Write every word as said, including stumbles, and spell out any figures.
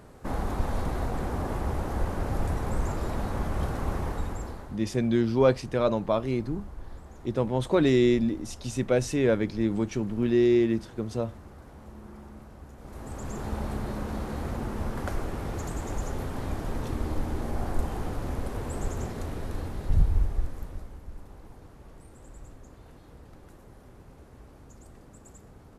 Des scènes de joie, et cetera dans Paris et tout. Et t'en penses quoi, les, les- ce qui s'est passé avec les voitures brûlées, les trucs comme ça?